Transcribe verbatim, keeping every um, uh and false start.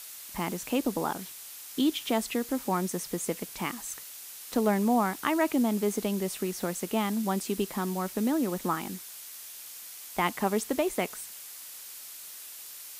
Pad is capable of. Each gesture performs a specific task. To learn more, I recommend visiting this resource again once you become more familiar with Lion. That covers the basics.